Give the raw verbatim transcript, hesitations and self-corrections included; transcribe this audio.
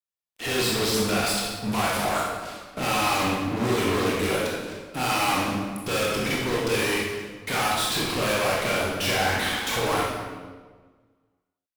His was the best by far. Um, really, really good. Um, the, the people that they got to play like a Jack Torrent